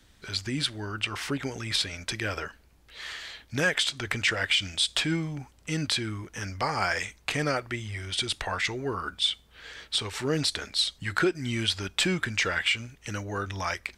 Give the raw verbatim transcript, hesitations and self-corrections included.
as these words are frequently seen together. Next, the contractions to, into, and by cannot be used as partial words. So for instance, you couldn't use the to contraction in a word like